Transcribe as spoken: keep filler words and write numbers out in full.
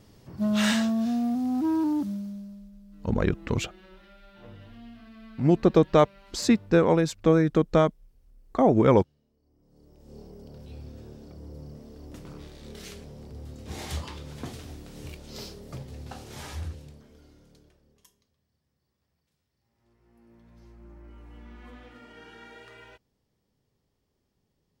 oma juttuunsa. Mutta tota, sitten olisi toi tota, kauhuelokuva.